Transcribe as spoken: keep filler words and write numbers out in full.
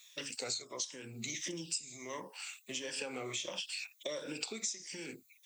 Parce que définitivement, je vais faire ma recherche. Euh, le truc, c'est que